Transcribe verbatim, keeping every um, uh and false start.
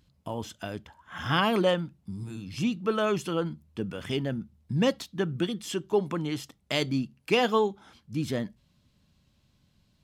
als uit Haarlem muziek beluisteren, te beginnen met de Britse componist Eddie Carroll, die zijn